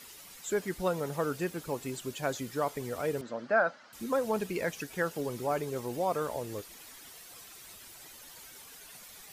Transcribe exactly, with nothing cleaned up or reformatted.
So if you're playing on harder difficulties which has you dropping your items on death, you might want to be extra careful when gliding over water on look.